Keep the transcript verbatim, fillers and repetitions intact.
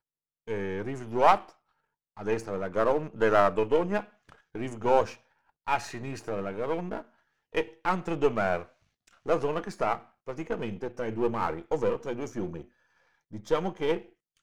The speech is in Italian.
eh, Rive Droite a destra della, Garonne, della Dordogne, Rive Gauche a sinistra della Garonne e Entre-deux-Mers, la zona che sta praticamente tra i due mari, ovvero tra i due fiumi. Diciamo che